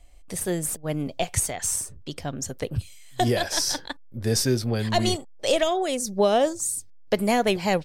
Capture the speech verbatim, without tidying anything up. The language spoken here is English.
This is when excess becomes a thing. Yes. This is when I we... mean, it always was, but now they have